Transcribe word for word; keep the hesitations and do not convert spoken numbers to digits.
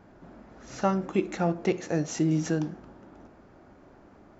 Sunquick Caltex and Citizen